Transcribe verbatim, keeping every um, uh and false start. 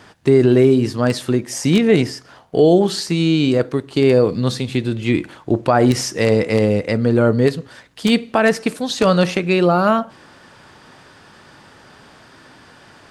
ter leis mais flexíveis, ou se é porque, no sentido de o país é, é, é melhor mesmo, que parece que funciona. Eu cheguei lá,